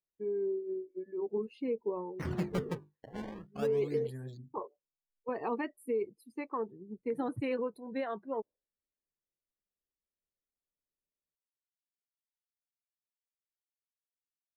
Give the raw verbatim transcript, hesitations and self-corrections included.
le, le rocher, quoi, en gros. Ah non, oui, j'imagine. Ouais, en fait, c'est, tu sais, quand t'es censé retomber un peu en...